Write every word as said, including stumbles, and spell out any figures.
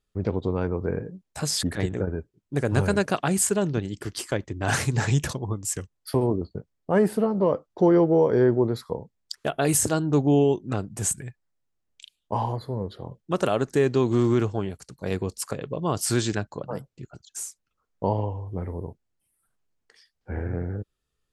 見たことないので、確かにね。なんかなかなかアイスランドに行く機会ってない、ないと思うんですよ。そうですね。アイスランドは公用語は英語ですか？いや、アイスランド語なんですね。ああ、そうなんですか。まあ、ただある程度 Google 翻訳とか英語を使えば、まあ通じなくはないっていう感じです。はい、ああ、なるほど。へえ。